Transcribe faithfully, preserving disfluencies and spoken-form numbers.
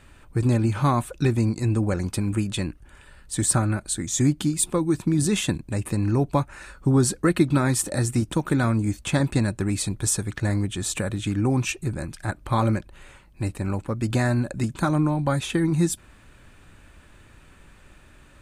with nearly half living in the Wellington region. Susana Suisuiki spoke with musician Nathan Lopa, who was recognized as the Tokelau Youth Champion at the recent Pacific Languages Strategy launch event at Parliament. Nathan Lopa began the Talanoa by sharing his